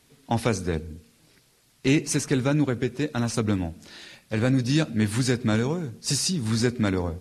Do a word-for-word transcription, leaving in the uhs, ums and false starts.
en face d'elle. Et c'est ce qu'elle va nous répéter inlassablement. Elle va nous dire « Mais vous êtes malheureux. Si, si, vous êtes malheureux.